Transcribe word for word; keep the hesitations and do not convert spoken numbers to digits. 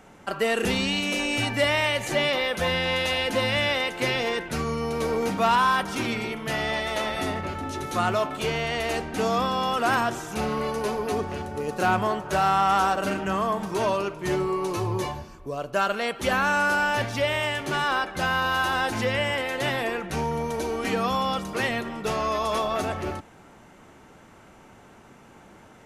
Ride se vede che tu baci me, ci fa l'occhietto lassù e tramontar non vuol più. Guardarle piace ma tace nel buio splendore.